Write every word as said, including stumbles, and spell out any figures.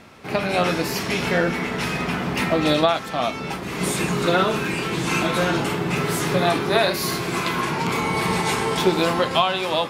Coming out of the speaker of the laptop. So I then connect this to the audio output.